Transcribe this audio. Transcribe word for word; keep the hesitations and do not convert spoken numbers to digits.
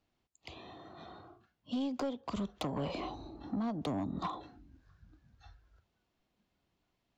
Игорь Крутой, Мадонна.